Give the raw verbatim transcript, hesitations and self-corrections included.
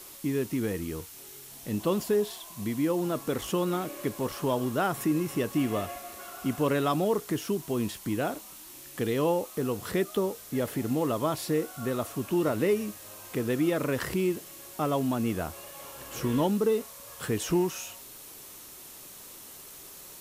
y de Tiberio. Entonces vivió una persona que por su audaz iniciativa y por el amor que supo inspirar, creó el objeto y afirmó la base de la futura ley que debía regir a la humanidad. Su nombre, Jesús